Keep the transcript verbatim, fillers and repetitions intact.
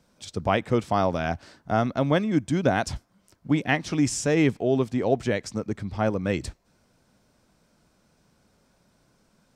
just a bytecode file there. Um, and when you do that, we actually save all of the objects that the compiler made.